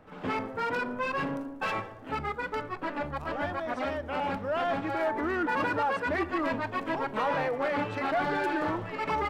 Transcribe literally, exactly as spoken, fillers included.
All that way, she comes to you.